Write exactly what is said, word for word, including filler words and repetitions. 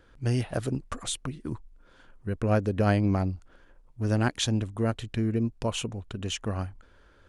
"May heaven prosper you," replied the dying man, with an accent of gratitude impossible to describe.